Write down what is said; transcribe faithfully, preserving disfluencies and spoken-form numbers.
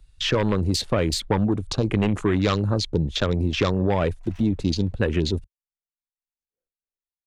shone on his face, one would have taken him for a young husband showing his young wife the beauties and pleasures of